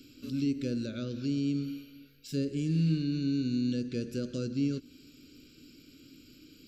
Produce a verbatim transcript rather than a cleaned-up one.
فضلك العظيم فإنك تقدر